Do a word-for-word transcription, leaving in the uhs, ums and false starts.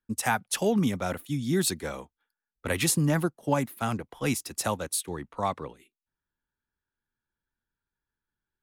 and Tap told me about a few years ago, but I just never quite found a place to tell that story properly.